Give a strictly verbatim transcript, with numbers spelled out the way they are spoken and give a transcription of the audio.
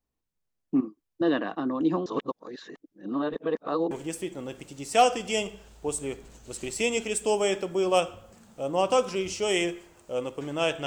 Действительно, на пятидесятый день после воскресения Христова это было, ну а также еще и напоминает